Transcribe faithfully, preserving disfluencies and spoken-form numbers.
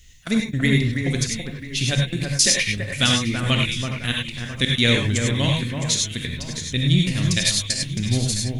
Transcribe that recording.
Having been reared in poverty, she had no conception of the value of money, and, though the Earl was remarkably extravagant, the new Countess was even more so.